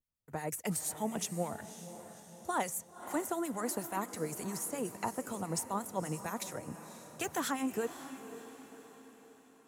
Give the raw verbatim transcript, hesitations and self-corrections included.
bags, and so much more. Plus, Quince only works with factories that use safe, ethical, and responsible manufacturing. Get the high-end good